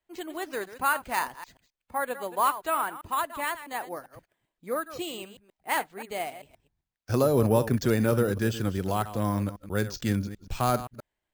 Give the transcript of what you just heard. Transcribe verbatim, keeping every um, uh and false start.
Wizards podcast, part of the Locked On Podcast Network, your team every day. Hello and welcome to another edition of the Locked On Redskins pod.